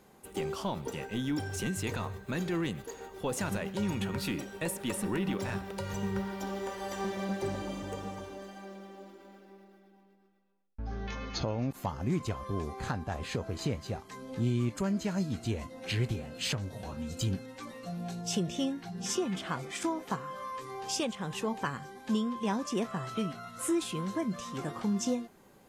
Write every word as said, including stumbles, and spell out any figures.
点 com 点 a u 闲斜杠 Mandarin 或下载应用程序 S B S Radio App。从法律角度看待社会现象，以专家意见指点生活迷津。请听现场说法，现场说法，您了解法律、咨询问题的空间。